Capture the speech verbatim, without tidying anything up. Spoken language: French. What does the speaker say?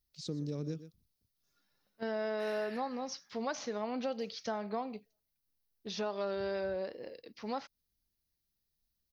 qui sont milliardaires? Euh, non, non, c'est- pour moi, c'est vraiment dur de quitter un gang. Genre, euh, pour moi,